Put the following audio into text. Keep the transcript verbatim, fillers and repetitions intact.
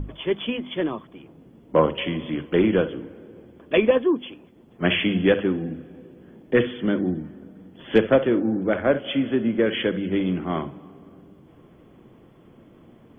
چه چیز شناختی؟ با چیزی غیر از او. غیر از او چی؟ مشیت او، اسم او، صفت او و هر چیز دیگر شبیه اینها.